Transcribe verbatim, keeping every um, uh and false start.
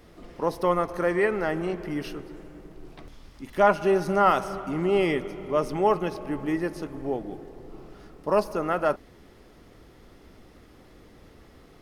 Просто он откровенно о ней пишет. И каждый из нас имеет возможность приблизиться к Богу. Просто надо